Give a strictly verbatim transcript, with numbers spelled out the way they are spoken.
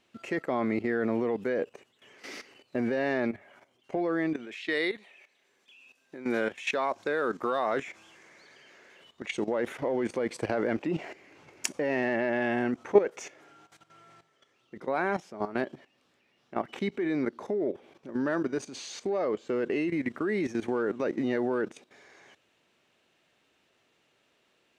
kick on me here in a little bit. And then pull her into the shade in the shop there, or garage, which the wife always likes to have empty, and put the glass on it. Now keep it in the cool. Now remember, this is slow, so at eighty degrees is where it, like you know where it's